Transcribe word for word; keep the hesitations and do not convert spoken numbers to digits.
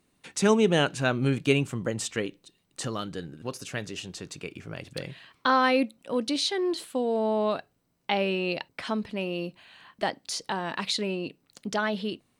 Tell me about um, move, getting from Brent Street to London. What's the transition to, to get you from A to B? I auditioned for a company that uh, actually dye heat